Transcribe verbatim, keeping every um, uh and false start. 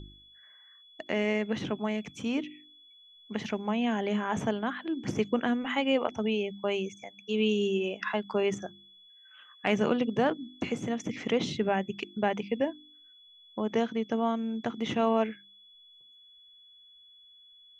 أه بشرب مية كتير. بشرب مية عليها عسل نحل، بس يكون اهم حاجة يبقى طبيعي كويس، يعني تجيبي حاجة كويسة. عايزة اقولك ده بتحسي نفسك فريش بعد ك... بعد كده. وتاخدي طبعا تاخدي شاور.